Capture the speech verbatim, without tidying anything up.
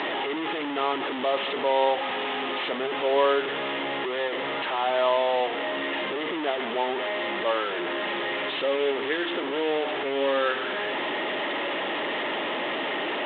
anything non-combustible, cement board, brick, tile, anything that won't burn. So here's the rule for